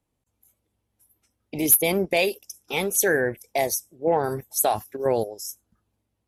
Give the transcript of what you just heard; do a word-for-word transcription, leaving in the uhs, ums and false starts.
It is then baked and served as warm soft rolls.